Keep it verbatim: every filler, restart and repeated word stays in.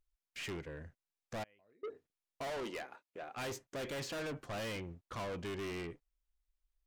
shooter. Like, oh yeah, yeah. I like I started playing Call of Duty